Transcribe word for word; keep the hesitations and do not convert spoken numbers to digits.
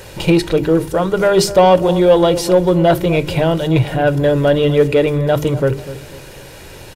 Case clicker from the very start when you're like silver nothing account and you have no money and you're getting nothing for it.